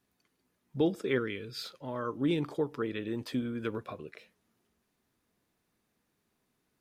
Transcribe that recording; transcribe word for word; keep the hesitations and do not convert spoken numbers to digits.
Both areas are reincorporated into the republic.